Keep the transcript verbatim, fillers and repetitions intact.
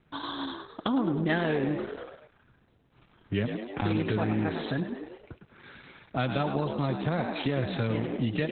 Oh, no. Yep, and uh, uh, that was my tax, yeah, so you get